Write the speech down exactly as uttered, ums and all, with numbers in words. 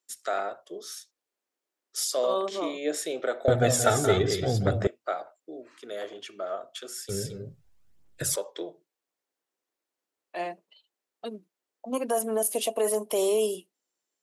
status. Só uhum. que, assim, pra conversar, conversar mesmo, mesmo, bater papo, que nem a gente bate, assim, sim. é só tu. É. Uma das meninas que eu te apresentei,